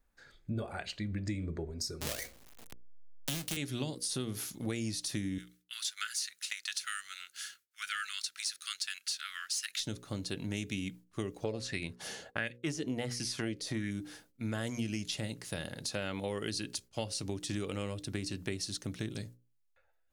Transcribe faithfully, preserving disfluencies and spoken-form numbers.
not actually redeemable in some way. You gave lots of ways to automatically determine whether or not a piece of content or a section of content may be poor quality. Uh, is it necessary to manually check that, um, or is it possible to do it on an automated basis completely?